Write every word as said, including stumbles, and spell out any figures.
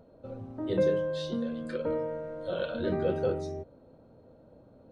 验证系的一个呃人格特质。